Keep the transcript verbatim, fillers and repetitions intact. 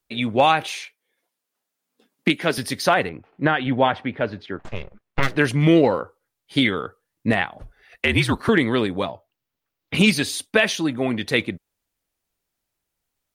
you watch because it's exciting, not you watch because it's your team. There's more here now, and he's recruiting really well. He's especially going to take